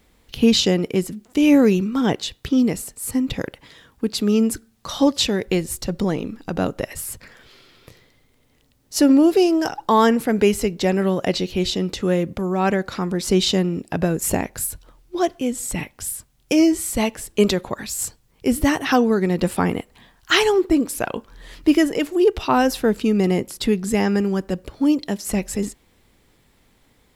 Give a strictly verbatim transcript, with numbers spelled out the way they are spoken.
is very much penis-centered, which means culture is to blame about this. So moving on from basic genital education to a broader conversation about sex. What is sex? Is sex intercourse? Is that how we're going to define it? I don't think so. Because if we pause for a few minutes to examine what the point of sex is,